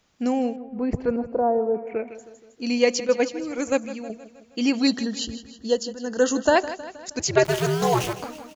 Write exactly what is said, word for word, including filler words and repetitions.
Ну, быстро настраиваться. Или я тебя возьму и разобью. Или выключи. Я тебя награжу так, что тебе даже ножик